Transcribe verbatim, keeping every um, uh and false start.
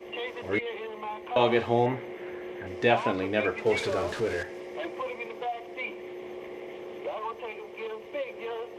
I'll get home and definitely never post it on Twitter.